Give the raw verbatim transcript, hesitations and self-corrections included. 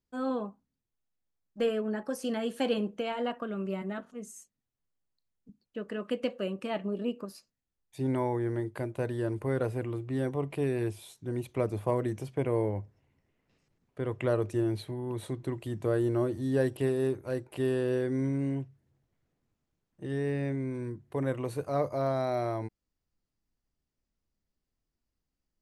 de una cocina diferente a la colombiana, pues yo creo que te pueden quedar muy ricos. Sí, no, obvio, me encantarían poder hacerlos bien porque es de mis platos favoritos, pero, pero claro, tienen su, su truquito ahí, ¿no? Y hay que, hay que mm, em, ponerlos a,